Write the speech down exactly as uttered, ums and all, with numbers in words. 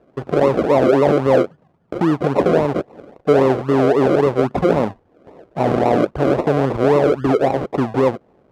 Of course, uh, we know that he confirmed there is the award of return, and uh, Palestinians will be asked to give